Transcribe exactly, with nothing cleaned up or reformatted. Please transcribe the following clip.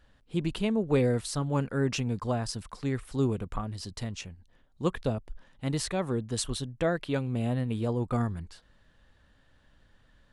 He became aware of someone urging a glass of clear fluid upon his attention, looked up, and discovered this was a dark young man in a yellow garment.